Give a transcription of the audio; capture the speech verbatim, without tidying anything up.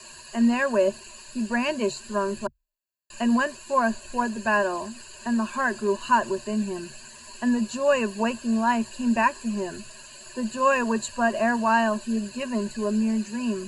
and therewith he brandished thrown-ploughs, and went forth toward the battle, and the heart grew hot within him, and the joy of waking life came back to him, the joy which but erewhile he had given to a mere dream.